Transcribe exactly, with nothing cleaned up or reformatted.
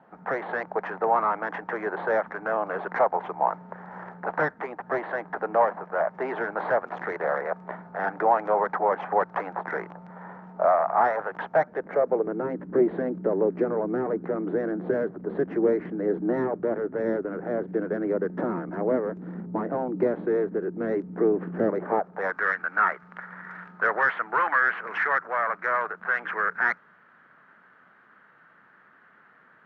precinct, which is the one I mentioned to you this afternoon, is a troublesome one. The thirteenth precinct to the north of that. These are in the seventh Street area and going over towards fourteenth Street. Uh, I have expected trouble in the ninth precinct, although General O'Malley comes in and says that the situation is now better there than it has been at any other time. However, my own guess is that it may prove fairly hot there during the night. There were some rumors a short while ago that things were act